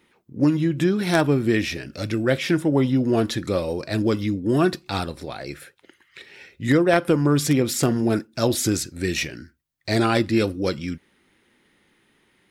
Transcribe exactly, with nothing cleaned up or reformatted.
When you do have a vision, a direction for where you want to go and what you want out of life, you're at the mercy of someone else's vision, an idea of what you